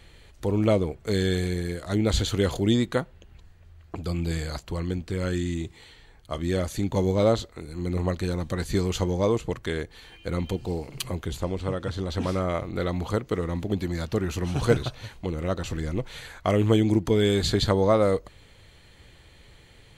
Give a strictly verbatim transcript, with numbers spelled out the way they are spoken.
Por un lado, eh, hay una asesoría jurídica, donde actualmente hay había cinco abogadas, menos mal que ya han aparecido dos abogados, porque era un poco, aunque estamos ahora casi en la semana de la mujer, pero era un poco intimidatorio, son mujeres. Bueno, era la casualidad, ¿no? Ahora mismo hay un grupo de seis abogadas.